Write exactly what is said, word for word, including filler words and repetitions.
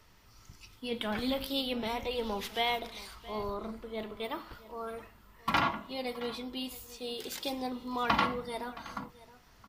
ये ट्रॉली रखी है, ये मैट है, ये माउस पैड और वगैरह वगैरह। और ये डेकोरेशन पीस है, इसके अंदर मॉडलिंग वगैरह